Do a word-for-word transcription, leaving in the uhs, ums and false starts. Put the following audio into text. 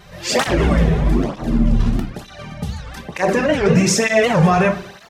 कहते हैं ना, हदीसें हमारे